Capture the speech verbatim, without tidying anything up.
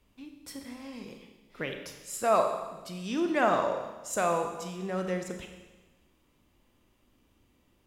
Eat today. Great. So, do you know, so do you know there's a